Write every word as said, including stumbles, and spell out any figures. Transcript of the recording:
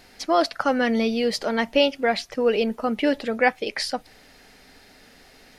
It is most commonly used on a paintbrush tool in computer graphics software.